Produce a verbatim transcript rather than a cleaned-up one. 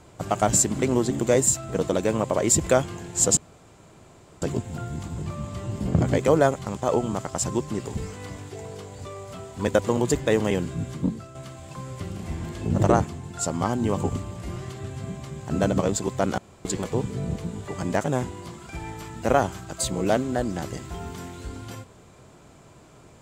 Apakah simpleng logik tuh guys, pero talagang mapapaisip ka sa sagot. Baka ikaw lang ang taong makakasagot nito. May tatlong logic tayo ngayon. Tara, samahan niyo ako. Handa na ba kayong sagutan ang logic na to? Kung handa ka na, tara at simulan na natin.